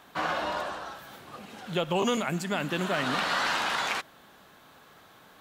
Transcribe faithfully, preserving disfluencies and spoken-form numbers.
야, 너는 앉으면 안 되는 거 아니냐?